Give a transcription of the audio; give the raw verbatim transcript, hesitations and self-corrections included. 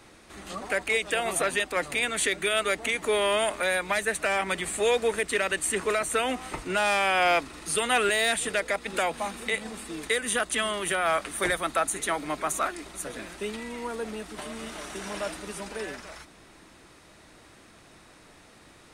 Tá aqui então o Sargento Aquino chegando aqui com é, mais esta arma de fogo retirada de circulação na zona leste da capital. E, eles já tinham, já foi levantado se tinha alguma passagem, Sargento? Tem um elemento que tem mandado de prisão para ele.